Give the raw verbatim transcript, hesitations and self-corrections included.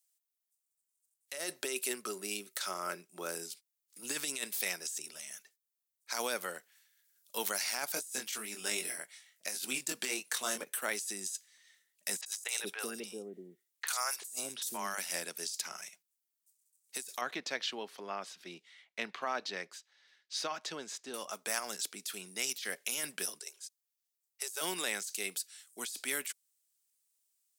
Ed Bacon believed Khan was living in fantasy land. However, over half a century later, as we debate climate crisis and sustainability, sustainability. Khan seems far ahead of his time. His architectural philosophy and projects sought to instill a balance between nature and buildings. His own landscapes were spiritual.